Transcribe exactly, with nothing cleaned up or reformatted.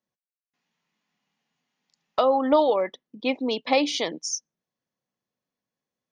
O Lord, give me patience.